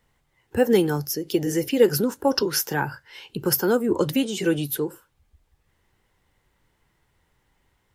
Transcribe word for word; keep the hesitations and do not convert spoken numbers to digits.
Pewnej nocy, kiedy Zefirek znów poczuł strach i postanowił odwiedzić rodziców,